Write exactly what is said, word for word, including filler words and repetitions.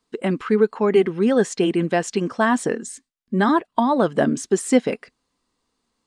and pre-recorded real estate investing classes, not all of them specific.